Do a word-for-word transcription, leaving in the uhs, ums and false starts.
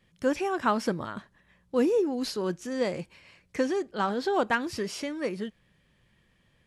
隔天要考什么啊？我一无所知诶。可是老实说，我当时心里是